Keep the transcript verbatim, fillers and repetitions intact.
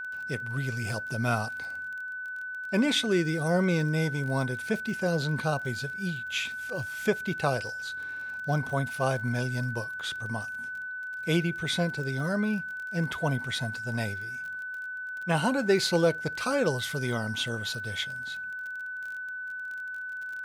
It really helped them out. Initially, the Army and Navy wanted fifty thousand copies of each of fifty titles, one point five million books per month, eighty percent to the Army and twenty percent to the Navy. Now, how did they select the titles for the Armed Service editions?